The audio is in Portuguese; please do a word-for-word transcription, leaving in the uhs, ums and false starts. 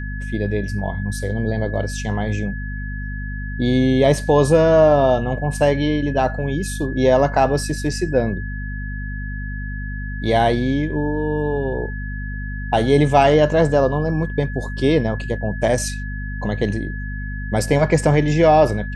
filha deles morre, não sei, eu não me lembro agora se tinha mais de um. E a esposa não consegue lidar com isso e ela acaba se suicidando. E aí o aí ele vai atrás dela, eu não lembro muito bem porquê, né, o que que acontece, como é que ele, mas tem uma questão religiosa, né?